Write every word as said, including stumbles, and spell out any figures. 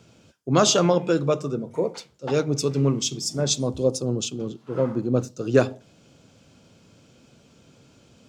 ומה שאמר פרק בתרא דמכות, תרי"ג מצוות אמון משה בסיני, שמר תורה צמא משה תורה בגרימת התרי"ג.